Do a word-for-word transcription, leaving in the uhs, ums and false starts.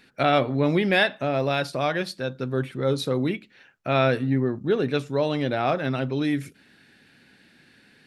Uh, when we met uh, last August at the Virtuoso Week, uh, you were really just rolling it out, and I believe